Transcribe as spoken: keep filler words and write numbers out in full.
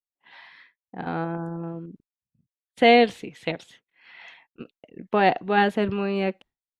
Ah, Cersei, Cersei. Voy, a- voy a ser muy